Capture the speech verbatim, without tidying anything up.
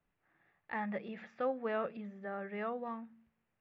And if so, where is the real one?